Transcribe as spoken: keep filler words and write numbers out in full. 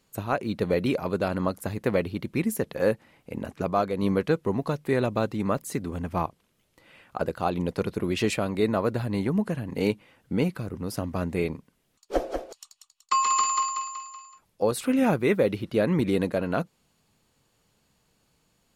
සහ ඊට වැඩි අවදානමක් සහිත වැඩිහිටි පිරිසට එන්නත් ලබා ගැනීමට ප්‍රමුඛත්වය ලබා දීමත් සිදුවනවා. අද කාලින තොරතුරු විශේෂාංගයෙන් අවධානය යොමු කරන්නේ මේ කරුණු සම්බන්ධයෙන්. ඕස්ට්‍රේලියාවේ වැඩිහිටියන් මිලියන ගණනක්